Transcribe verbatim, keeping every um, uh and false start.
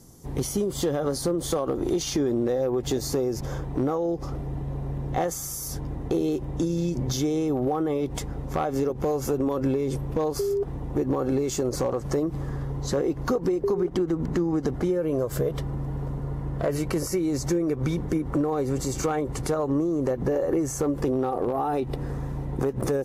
it seems to have some sort of issue in there, which it says null S A E J one eight five zero pulse with modulation, pulse with modulation sort of thing. So it could be, it could be to do with the peering of it. As you can see, it's doing a beep beep noise, which is trying to tell me that there is something not right with the